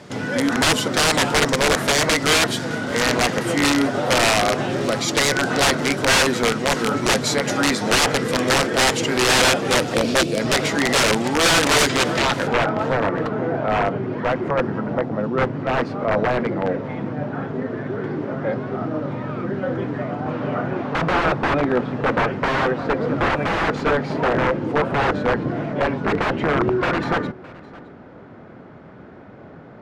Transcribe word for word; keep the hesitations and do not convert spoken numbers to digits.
Most of the time I put them in little family groups and like a few uh, like standard like decoys or ones are like centuries and walking from one patch to the other, and make, and make sure you got a really, really good pocket right in front of you. Uh, right in front of you to make them a real nice uh, landing hole. Okay. How about bounding groups? You put about five or six in the bounding group? Six, uh, four, five, six, and pick out your thirty-six.